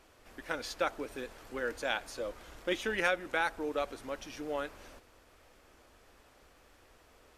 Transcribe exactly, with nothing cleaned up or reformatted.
you're kind of stuck with it where it's at. So make sure you have your back rolled up as much as you want.